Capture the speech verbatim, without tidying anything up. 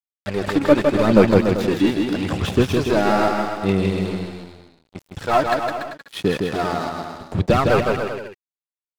אני אתחיל בנקודה המרכזית שלי, אני חושב שזה המשחק שהנקודה המרכזית